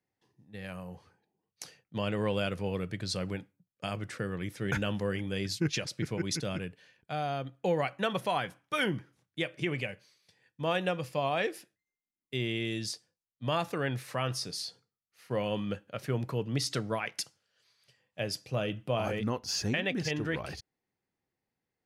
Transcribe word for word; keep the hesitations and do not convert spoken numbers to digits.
Now, mine are all out of order because I went arbitrarily through numbering these just before we started. Um, all right, number five. Boom. Yep, here we go. My number five is Martha and Francis from a film called Mister Right, as played by I've not seen Anna Mister Kendrick. Right.